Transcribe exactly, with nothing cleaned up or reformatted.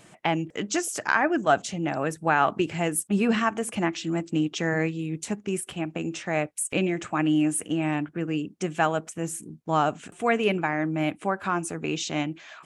And just, I would love to know as well, because you have this connection with nature. You took these camping trips in your twenties and really developed this love for the environment, for conservation.